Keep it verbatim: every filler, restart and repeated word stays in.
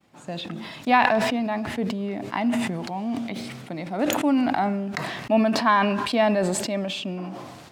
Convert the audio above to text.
Sehr schön. Ja, äh, vielen Dank für die Einführung. Ich bin Eva Wittkuhn, ähm, momentan P I A in der systemischen